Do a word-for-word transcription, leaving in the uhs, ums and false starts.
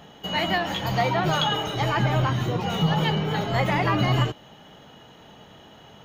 Đây đó, đây đó là, đây là đây là, đây đây là đây là.